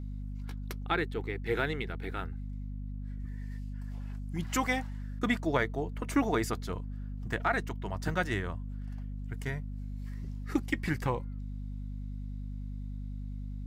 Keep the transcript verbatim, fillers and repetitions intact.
아래쪽에 배관입니다. 배관. 위쪽에 흡입구가 있고 토출구가 있었죠. 근데 아래쪽도 마찬가지예요. 이렇게 흡기 필터